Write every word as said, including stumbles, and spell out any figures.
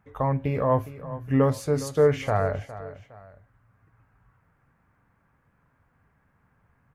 County of Gloucestershire.